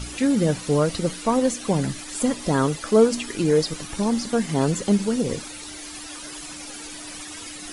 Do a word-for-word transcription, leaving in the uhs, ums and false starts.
drew therefore to the farthest corner, sat down, closed her ears with the palms of her hands, and waited.